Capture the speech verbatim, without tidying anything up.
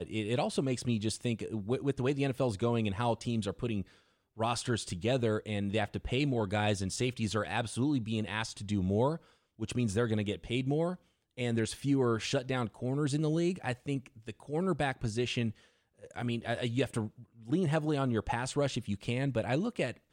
It, it also makes me just think with, with the way the N F L is going and how teams are putting rosters together and they have to pay more guys, and safeties are absolutely being asked to do more, which means they're going to get paid more, and there's fewer shutdown corners in the league. I think the cornerback position, I mean, you have to lean heavily on your pass rush if you can, but I look at